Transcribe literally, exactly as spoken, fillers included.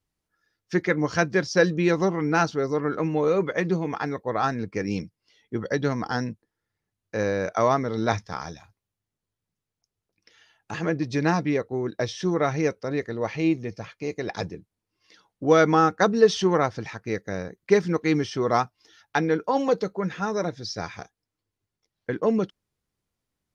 فكر مخدر سلبي يضر الناس ويضر الأمة ويبعدهم عن القرآن الكريم، يبعدهم عن أوامر الله تعالى. أحمد الجنابي يقول الشورى هي الطريق الوحيد لتحقيق العدل، وما قبل الشورى في الحقيقة كيف نقيم الشورى؟ أن الأمة تكون حاضرة في الساحة، الأمة